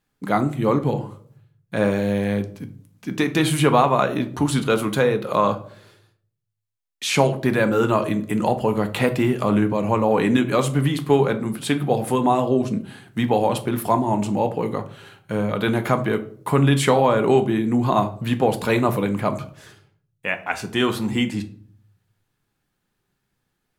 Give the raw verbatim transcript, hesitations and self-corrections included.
gang i Aalborg. Øh, det, det, det synes jeg bare var et pudsigt resultat, og sjovt det der med, når en, en oprykker kan det og løber et hold over ende. Det er også et bevis på, at nu Silkeborg har fået meget rosen. Viborg har også spillet fremragende som oprykker. Øh, og den her kamp bliver kun lidt sjovere, at O B nu har Viborgs træner for den kamp. Ja, altså det er jo sådan helt